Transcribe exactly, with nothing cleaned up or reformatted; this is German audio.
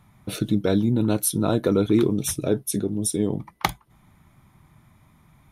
für die Berliner Nationalgalerie und das Leipziger Museum.